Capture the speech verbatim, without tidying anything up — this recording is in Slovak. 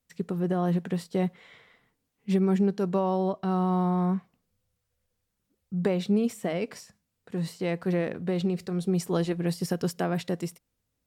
povedala, že proste, že možno to bol uh, bežný sex, proste akože bežný v tom zmysle, že proste sa to stáva štatisticky